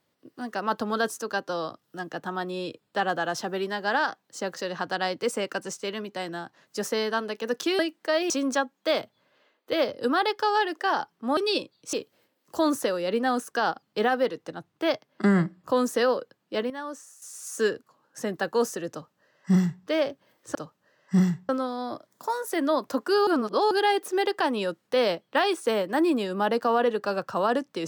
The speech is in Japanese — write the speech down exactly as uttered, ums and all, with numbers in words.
なんかまあ友達とかとなんかたまにダラダラ喋りながら市役所で働いて生活しているみたいな女性なんだけど、急に一回死んじゃって、で生まれ変わるかもうに今世をやり直すか選べるってなって、うん、今世をやり直す選択をすると、うん、でそう、うん、その今世の徳をどのぐらい積めるかによって来世何に生まれ変われるかが変わるっていう